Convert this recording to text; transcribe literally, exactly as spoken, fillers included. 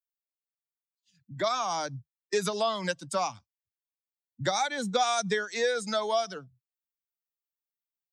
God is alone at the top. God is God. There is no other.